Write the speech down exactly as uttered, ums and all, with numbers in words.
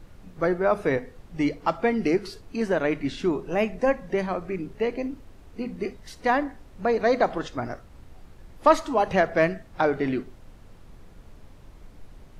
by way of a, the appendix is a right issue. Like that they have been taken the, the stand by right approach manner. First what happened, I will tell you.